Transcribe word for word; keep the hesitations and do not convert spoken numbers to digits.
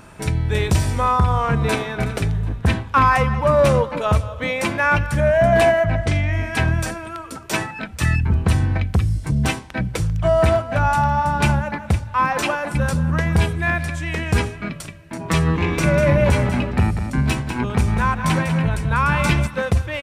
This morning I woke up in a curfew. Oh God, I was a prisoner too. Yeah, could not recognize the